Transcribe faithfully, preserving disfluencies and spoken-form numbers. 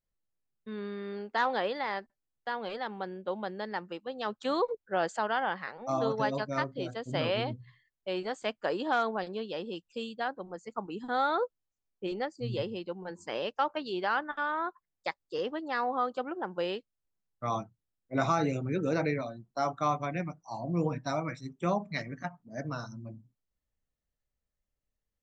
Ừm, tao nghĩ là tao nghĩ là mình tụi mình nên làm việc với nhau trước, rồi sau đó là hẳn Ờ, đưa ok qua cho ok khách, ok, thì nó cũng được cũng sẽ được. thì nó sẽ kỹ hơn, và như vậy thì khi đó tụi mình sẽ không bị hớ. Thì nó Ừ. như vậy thì tụi mình sẽ có cái gì đó nó chặt chẽ với nhau hơn trong lúc làm việc. Rồi, vậy là thôi giờ mày cứ gửi tao đi rồi tao coi coi, nếu mà ổn luôn thì tao với mày sẽ chốt ngày với khách để mà mình